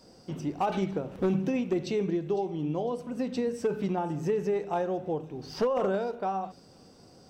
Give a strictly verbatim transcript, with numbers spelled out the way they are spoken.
Adică întâi decembrie două mii nouăsprezece să finalizeze aeroportul, fără ca